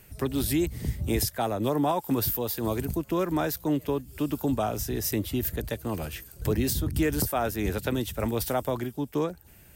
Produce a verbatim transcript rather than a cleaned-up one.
Produzir em escala normal, como se fosse um agricultor, mas com todo, tudo com base científica e tecnológica. Por isso que eles fazem exatamente para mostrar para o agricultor